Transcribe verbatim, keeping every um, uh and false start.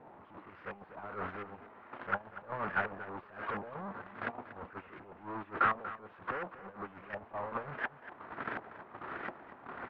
keeping things out of the channel on how to recycle them. I appreciate your views, your comments, your support. Remember, you can follow me.